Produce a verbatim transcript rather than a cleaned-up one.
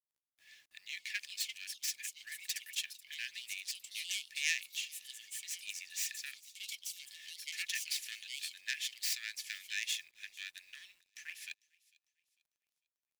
A new catalyst works at room temperature and needs neutral pH. It's easy to set up. The project was funded by the National Science Foundation and by the non-profit